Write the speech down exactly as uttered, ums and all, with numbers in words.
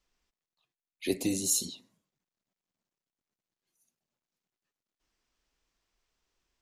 J'étais ici.